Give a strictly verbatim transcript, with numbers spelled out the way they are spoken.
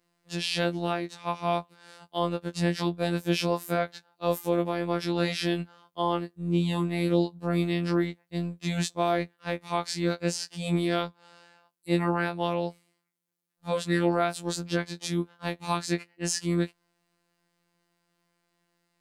to shed light haha, on the potential beneficial effect of photobiomodulation on neonatal brain injury induced by hypoxia ischemia. In a rat model, postnatal rats were subjected to hypoxic ischemic